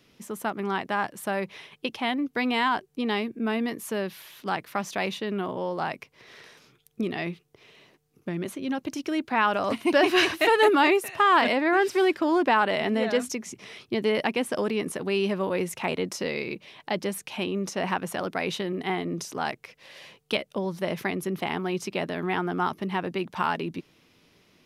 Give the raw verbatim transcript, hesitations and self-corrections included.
or something like that. So it can bring out, you know, moments of like frustration or like, you know, moments that you're not particularly proud of. But for the most part, everyone's really cool about it. And they're yeah. just, you know, I guess the audience that we have always catered to are just keen to have a celebration and like get all of their friends and family together and round them up and have a big party.